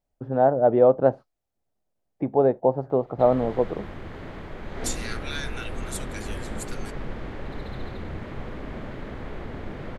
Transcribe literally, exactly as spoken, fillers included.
evolucionar, había otras tipo de cosas que nos cazaban a nosotros. Se habla en algunas ocasiones justamente